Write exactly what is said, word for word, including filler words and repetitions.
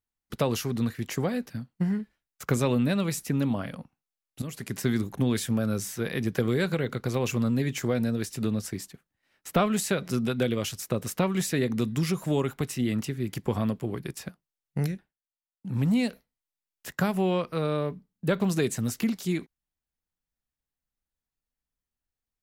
питали, що ви до них відчуваєте. Угу. Сказали, ненависті не маю. Знову ж таки, це відгукнулось у мене з Еді Тевеєгера, яка казала, що вона не відчуває ненависті до нацистів. Ставлюся, далі ваша цитата, ставлюся як до дуже хворих пацієнтів, які погано поводяться. Okay. Мені цікаво, як вам здається, наскільки